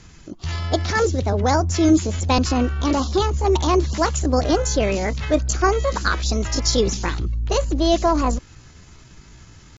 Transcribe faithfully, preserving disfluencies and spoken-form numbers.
It comes with a well-tuned suspension and a handsome and flexible interior with tons of options to choose from. This vehicle has